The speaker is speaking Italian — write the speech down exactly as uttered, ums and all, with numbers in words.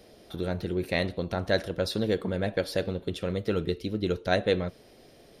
durante il weekend con tante altre persone che come me perseguono principalmente l'obiettivo di lottare per mantenere